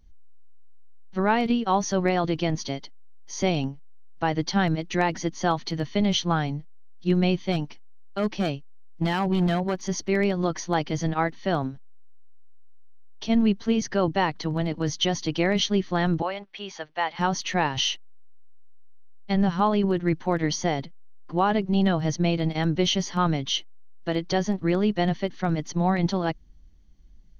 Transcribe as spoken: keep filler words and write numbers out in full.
Variety also railed against it, saying, by the time it drags itself to the finish line, you may think, okay, now we know what Suspiria looks like as an art film. Can we please go back to when it was just a garishly flamboyant piece of Bathouse trash? And the Hollywood Reporter said, Guadagnino has made an ambitious homage, but it doesn't really benefit from its more intellectual